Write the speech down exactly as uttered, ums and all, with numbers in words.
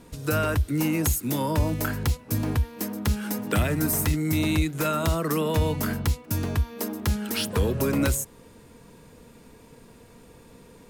дать не смог тайну семи дорог, чтобы нас